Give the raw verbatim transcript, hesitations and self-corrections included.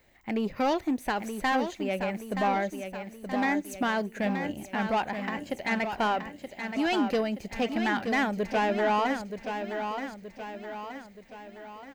and he hurled himself he savagely hurled against himself the bars. Against the, the man bars. smiled grimly and brought a hatchet and a club. And "You ain't going to take him out now," the driver asked.